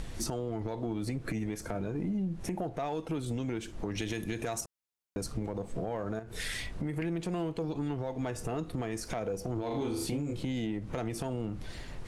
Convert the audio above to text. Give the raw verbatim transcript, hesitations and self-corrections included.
São jogos incríveis, cara. E sem contar outros números, tipo G T A como God of War, né? Infelizmente eu não, tô, não jogo mais tanto, mas, cara, são jogos, assim, que pra mim são